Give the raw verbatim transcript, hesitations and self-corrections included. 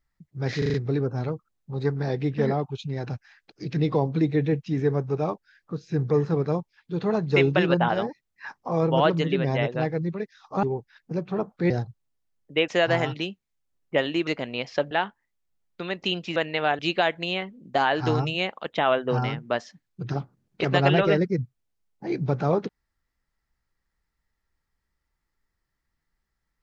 मैं सिंपली बता रहा हूँ, मुझे मैगी के अलावा कुछ नहीं आता, तो इतनी कॉम्प्लिकेटेड चीजें मत बताओ, कुछ सिंपल सा बताओ जो थोड़ा सिंपल जल्दी बन बता रहा जाए, हूँ, और बहुत मतलब मुझे जल्दी बन मेहनत ना जाएगा। करनी पड़े, और वो मतलब थोड़ा पेट यार। देर से ज्यादा हाँ। हेल्दी, जल्दी भी करनी है सबला। तुम्हें तीन चीज बनने वाली, सब्जी काटनी है, दाल हाँ। धोनी है और चावल धोने हाँ। हैं, बस। बताओ क्या इतना कर बनाना क्या लोगे? है लेकिन, भाई बताओ तो।